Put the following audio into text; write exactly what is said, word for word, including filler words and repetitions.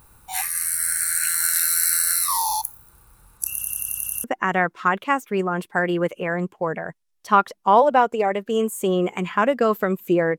At our podcast relaunch party with Aaron Porter, talked all about the art of being seen and how to go from fear